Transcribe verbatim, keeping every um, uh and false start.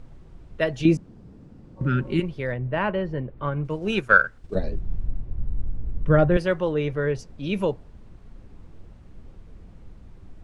that Jesus about in here, and that is an unbeliever. Right. Brothers are believers, evil